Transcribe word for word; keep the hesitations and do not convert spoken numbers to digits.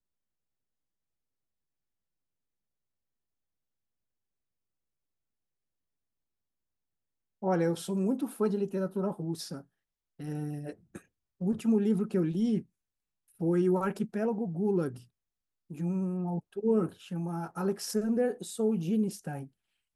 Olha, eu sou muito fã de literatura russa. É, o último livro que eu li foi O Arquipélago Gulag, de um autor que chama Alexander Solzhenitsyn.